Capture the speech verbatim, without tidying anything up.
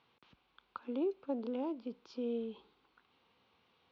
клипы для детей